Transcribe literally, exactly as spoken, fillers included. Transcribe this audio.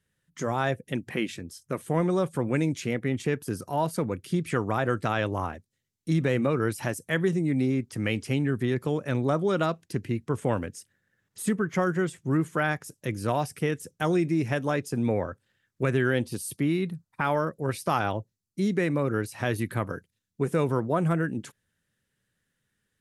Drive, and patience. The formula for winning championships is also what keeps your ride or die alive. eBay Motors has everything you need to maintain your vehicle and level it up to peak performance. Superchargers, roof racks, exhaust kits, L E D headlights, and more. Whether you're into speed, power, or style, eBay Motors has you covered. With over one hundred twenty